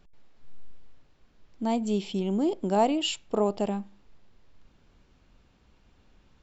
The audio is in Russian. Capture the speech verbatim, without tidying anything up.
найди фильмы гарри шпротера